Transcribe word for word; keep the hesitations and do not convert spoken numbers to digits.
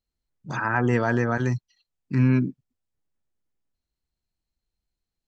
Vale, vale, vale. Mm,